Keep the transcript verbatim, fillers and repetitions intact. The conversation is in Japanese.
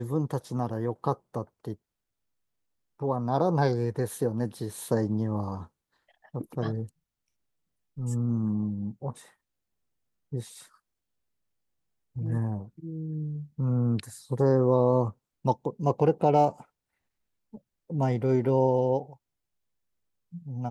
自分たちならよかったってとはならないですよね、実際には。やっぱり、うーん、おし、よしねうんうえ。んうん、でそれは、まあ、こ、まあ、これから、まあ、いろいろ、